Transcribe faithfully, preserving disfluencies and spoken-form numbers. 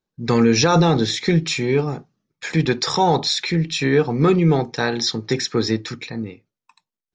Dans le jardin de sculptures, plus de trente sculptures monumentales sont exposées toute l'année.